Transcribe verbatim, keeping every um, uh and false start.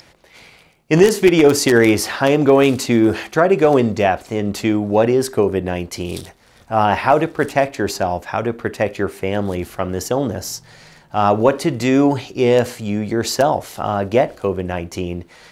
In this video series, I am going to try to go in depth into what is COVID nineteen, uh, how to protect yourself, how to protect your family from this illness, uh, what to do if you yourself uh, get COVID nineteen,